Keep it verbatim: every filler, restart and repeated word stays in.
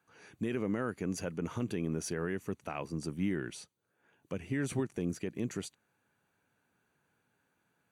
Native Americans had been hunting in this area for thousands of years. But here's where things get interesting.